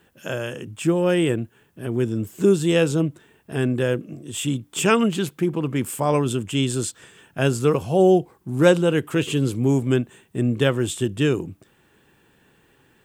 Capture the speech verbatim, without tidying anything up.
uh, joy and, and with enthusiasm. And uh, she challenges people to be followers of Jesus, as the whole Red Letter Christians movement endeavors to do.